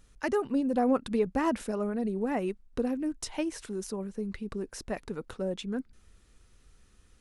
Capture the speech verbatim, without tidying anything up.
I don't mean that I want to be a bad fellow in any way, but I've no taste for the sort of thing people expect of a clergyman.